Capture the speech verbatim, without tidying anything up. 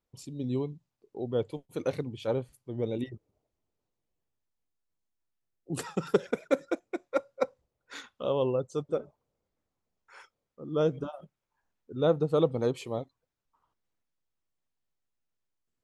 خمسين مليون وبعتوه في الاخر مش عارف بملاليم. اه والله تصدق. اللاعب ده اللاعب ده فعلا ما لعبش معاك.